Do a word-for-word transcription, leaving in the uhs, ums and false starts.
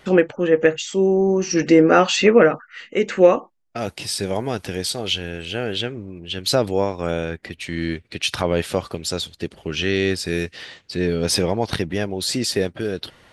sur mes projets perso, je démarche et voilà. Et toi? Ah, ok, c'est vraiment intéressant. J'ai- j'ai- J'aime, j'aime ça voir euh, que tu que tu travailles fort comme ça sur tes projets. C'est c'est euh, c'est vraiment très bien. Moi aussi, c'est un peu un truc.